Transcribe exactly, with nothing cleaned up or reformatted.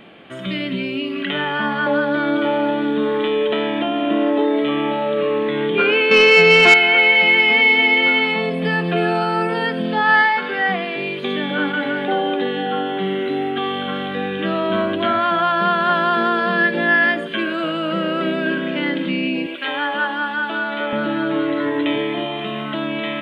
spinning round is the purest vibration. No one as pure can be found.